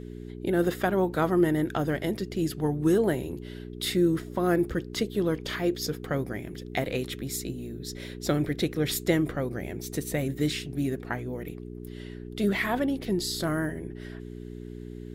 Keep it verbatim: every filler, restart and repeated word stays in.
You know, the federal government and other entities were willing to fund particular types of programs at H B C Us. So in particular, STEM programs, to say this should be the priority. Do you have any concern